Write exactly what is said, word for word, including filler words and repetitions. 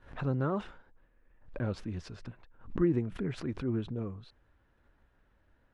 Had enough? Asked the assistant, breathing fiercely through his nose.